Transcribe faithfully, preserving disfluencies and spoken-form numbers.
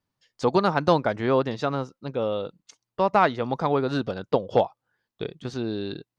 走过那涵洞，感觉有点像那那个，不知道大家以前有没有看过一个日本的动画，对，就是